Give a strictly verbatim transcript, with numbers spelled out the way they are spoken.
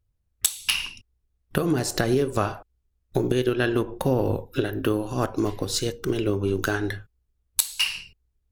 Thomas Tayeva obedo lalup kor ladwo ot moko cik me lobo Uganda.